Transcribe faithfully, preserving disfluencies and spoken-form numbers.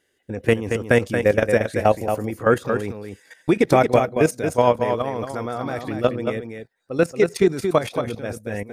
an opinion. So thank you. That, that's actually helpful for me personally. We could talk about this stuff all day long because I'm, I'm actually loving it. But let's get to this question of the best thing.